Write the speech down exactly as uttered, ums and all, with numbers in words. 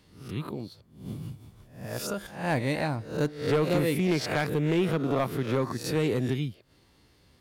Wie komt? Heftig. Ja, okay, ja. Dat Joker Phoenix krijgt een mega bedrag voor Joker twee en drie.